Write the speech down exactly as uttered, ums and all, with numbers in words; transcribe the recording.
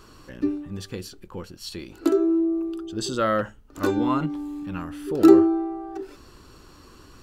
And in this case, of course, it's C. So this is our, our one and our four.